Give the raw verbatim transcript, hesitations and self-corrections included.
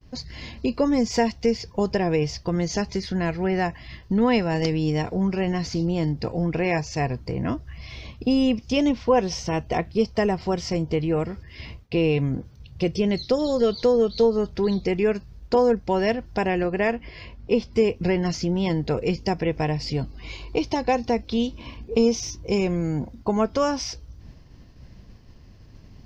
y comenzaste otra vez, comenzaste una rueda nueva de vida, un renacimiento, un rehacerte, ¿no? Y tiene fuerza, aquí está la fuerza interior que, que tiene todo, todo, todo tu interior, todo el poder para lograr este renacimiento, esta preparación. Esta carta aquí es, eh, como todas